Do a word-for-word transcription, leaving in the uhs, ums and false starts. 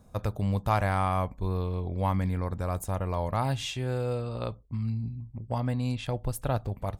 Odată cu mutarea uh, oamenilor de la țară la oraș, uh, oamenii și-au păstrat o parte